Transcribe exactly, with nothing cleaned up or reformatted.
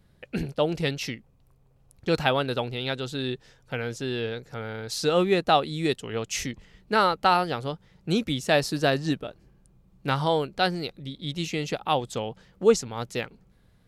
冬天去，就台湾的冬天应该就是可能是可能十二月到一月左右去。那大家讲说，你比赛是在日本，然后但是你你异地训练去澳洲，为什么要这样？